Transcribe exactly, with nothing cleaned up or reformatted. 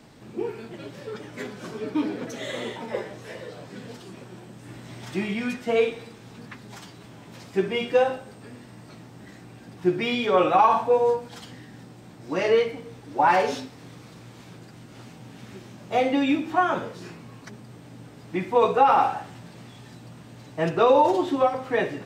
Do you take Tamika to be your lawful wedded wife? And do you promise before God and those who are present